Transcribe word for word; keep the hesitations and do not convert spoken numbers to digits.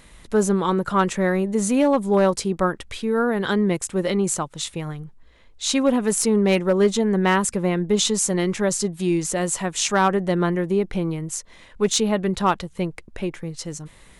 bosom, on the contrary, the zeal of loyalty burnt pure and unmixed with any selfish feeling. She would have as soon made religion the mask of ambitious and interested views as have shrouded them under the opinions which she had been taught to think patriotism.